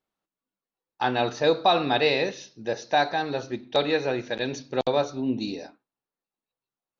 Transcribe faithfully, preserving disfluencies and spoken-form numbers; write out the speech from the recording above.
En el seu palmarès destaquen les victòries a diferents proves d'un dia.